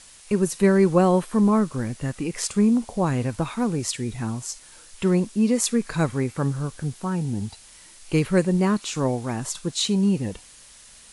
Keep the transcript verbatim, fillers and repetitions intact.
It was very well for Margaret that the extreme quiet of the Harley Street house during Edith's recovery from her confinement gave her the natural rest which she needed.